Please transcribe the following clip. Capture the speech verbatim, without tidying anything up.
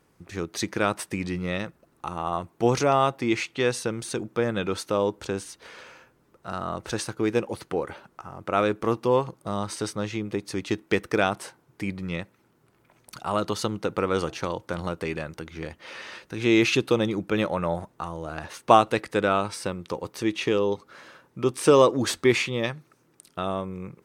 že třikrát týdně a pořád ještě jsem se úplně nedostal přes, a, přes takový ten odpor. A právě proto a, se snažím teď cvičit pětkrát týdně, ale to jsem teprve začal tenhle týden, takže, takže ještě to není úplně ono, ale v pátek teda jsem to odcvičil docela úspěšně. Um,